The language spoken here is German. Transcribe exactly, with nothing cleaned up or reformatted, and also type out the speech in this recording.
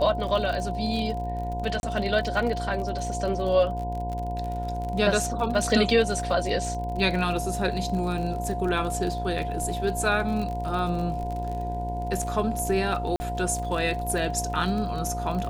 Ort eine Rolle? Also wie wird das auch an die Leute rangetragen, sodass es dann so ja, was, das kommt, was Religiöses das, quasi ist? Ja, genau, dass es halt nicht nur ein säkulares Hilfsprojekt ist. Ich würde sagen, ähm, es kommt sehr auf das Projekt selbst an und es kommt